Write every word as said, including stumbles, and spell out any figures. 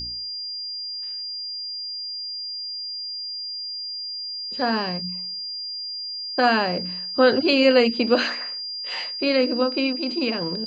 ใช่ใช่เพราะพี่เลยคิดว่าพี่เลยคิดว่าพี่พี่เถียง